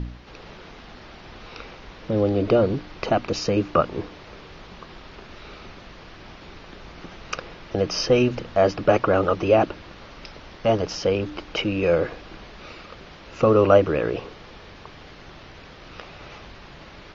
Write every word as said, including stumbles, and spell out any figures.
And when you're done, tap the save button. And it's saved as the background of the app, and it's saved to your photo library.